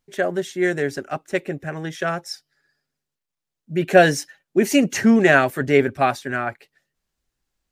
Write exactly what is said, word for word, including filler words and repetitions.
this year there's an uptick in penalty shots? Because we've seen two now for David Pastrnak